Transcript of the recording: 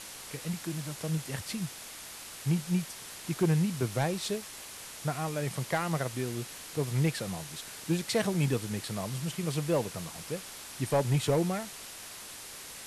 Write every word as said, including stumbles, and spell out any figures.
En die kunnen dat dan niet echt zien. Niet, niet, die kunnen niet bewijzen, naar aanleiding van camerabeelden, dat er niks aan de hand is. Dus ik zeg ook niet dat er niks aan de hand is. Misschien was er wel wat aan de hand. Hè? Je valt niet zomaar.